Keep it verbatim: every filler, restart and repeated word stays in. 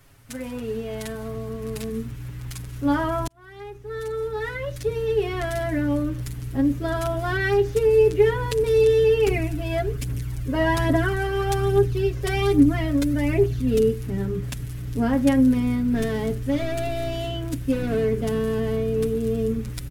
Brielle. Slow lie, slow lie, she arose, and slow lie she drew near him. But all she said when there she come was, young man, I think you're dying.